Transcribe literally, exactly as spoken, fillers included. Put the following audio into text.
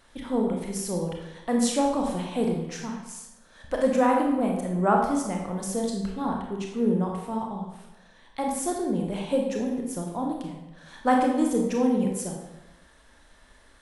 He took hold of his sword and struck off a head in a trice, but the dragon went and rubbed his neck on a certain plant which grew not far off, and suddenly the head joined itself on again, like a lizard joining itself.